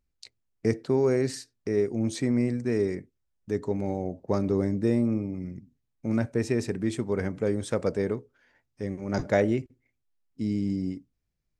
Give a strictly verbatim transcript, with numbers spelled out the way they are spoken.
Esto es eh, un símil de, de como cuando venden una especie de servicio, por ejemplo, hay un zapatero en una calle